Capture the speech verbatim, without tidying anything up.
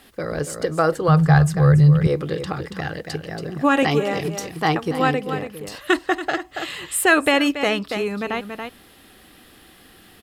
for us to both love God's Word and to be able to talk about it together. What a gift. Thank you. What a gift. So, Betty, thank you.